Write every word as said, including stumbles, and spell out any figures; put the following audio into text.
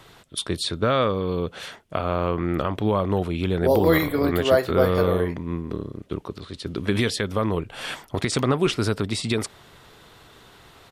так сказать, да, амплуа новой Елены Боннер, значит, только, так сказать, версия два ноль. Вот если бы она вышла из этого диссидентского